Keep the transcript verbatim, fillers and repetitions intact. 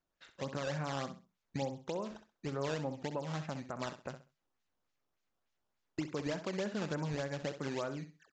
otra vez a Monpós y luego de Monpós vamos a Santa Marta. Y pues ya después de eso no tenemos idea qué hacer, pero igual